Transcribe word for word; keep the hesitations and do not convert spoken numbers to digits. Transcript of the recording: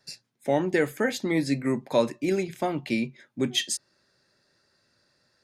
formed their first music group called Ely Funky, which